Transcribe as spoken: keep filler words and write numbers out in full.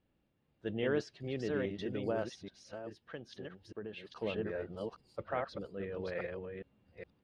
The nearest community to the west is Princeton, British Columbia, approximately away.